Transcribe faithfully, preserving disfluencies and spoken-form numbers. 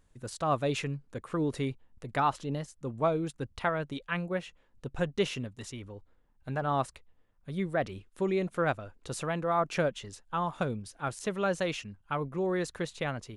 The starvation, the cruelty, the ghastliness, the woes, the terror, the anguish, the perdition of this evil, and then ask, are you ready, fully and forever, to surrender our churches, our homes, our civilization, our glorious Christianity,